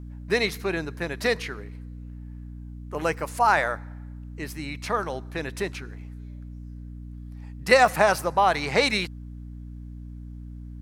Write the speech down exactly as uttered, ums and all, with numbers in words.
Then he's put in the penitentiary. The lake of fire is the eternal penitentiary. Death has the body. Hades